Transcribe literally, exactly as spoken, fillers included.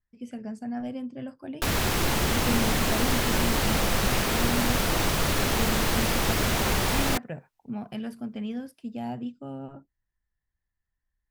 que se alcanzan a ver entre los colegios. La prueba, como en los contenidos que ya dijo